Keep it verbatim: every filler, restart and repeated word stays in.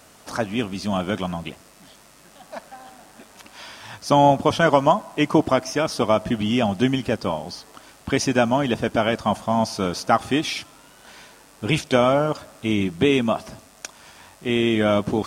traduire Vision aveugle en anglais. Son prochain roman, Ecopraxia, sera publié en deux mille quatorze. Précédemment, il a fait paraître en France Starfish, Rifter et Behemoth. Et euh, pour